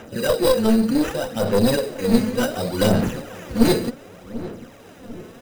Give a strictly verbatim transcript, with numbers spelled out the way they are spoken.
Tetapi no empieza a tener en esta ambulancia.